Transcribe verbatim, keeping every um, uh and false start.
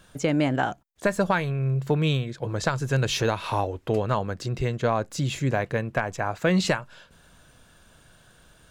见面了。再次欢迎蜂蜜，我们上次真的学到好多，那我们今天就要继续来跟大家分享